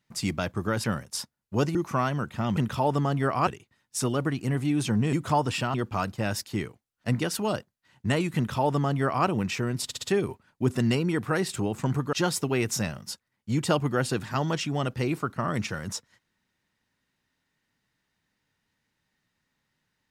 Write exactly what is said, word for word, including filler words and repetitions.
To you by Progressive. Whether you crime or comedy, you can call them on your Audi. Celebrity interviews or news, you call the shop your podcast queue. And guess what? Now you can call them on your auto insurance too with the Name Your Price tool from Progressive. Just the way it sounds. You tell Progressive how much you want to pay for car insurance.